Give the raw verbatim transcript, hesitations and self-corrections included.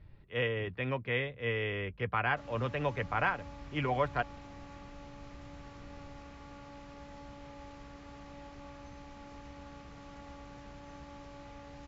eh, tengo que, eh, que parar o no tengo que parar. Y luego está...